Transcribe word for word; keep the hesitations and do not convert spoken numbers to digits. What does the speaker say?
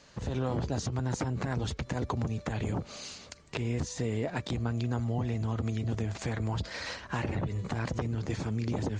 hacer los, la Semana Santa al hospital comunitario, que es eh, aquí en Mangui una mole enorme lleno de enfermos a reventar, llenos de familias de,